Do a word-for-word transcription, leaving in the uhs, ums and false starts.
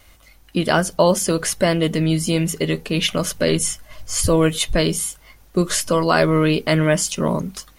It has also expanded the museum's educational space, storage space, bookstore, library and restaurant.